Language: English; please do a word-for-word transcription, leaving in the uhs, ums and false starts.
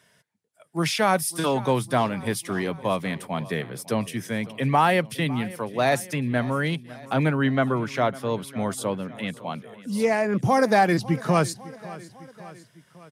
Rashad still goes down in history above Antoine Davis, don't you think? In my opinion, for lasting memory, I'm going to remember Rashad Phillips more so than Antoine Davis. Yeah, and part of that is because